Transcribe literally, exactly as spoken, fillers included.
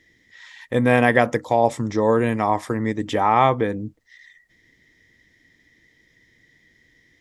And then I got the call from Jordan offering me the job, and